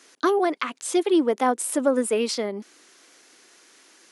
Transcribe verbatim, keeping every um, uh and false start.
I want activity without civilization.